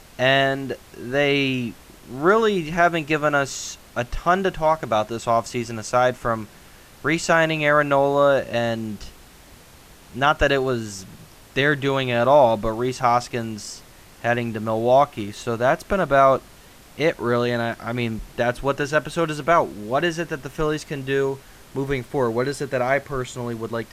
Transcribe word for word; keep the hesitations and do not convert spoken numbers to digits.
and they really haven't given us a ton to talk about this offseason aside from re-signing Aaron Nola, and not that it was their doing at all, but Rhys Hoskins heading to Milwaukee. So that's been about it, really, and I, I mean, that's what this episode is about. What is it that the Phillies can do moving forward? What is it that I personally would like to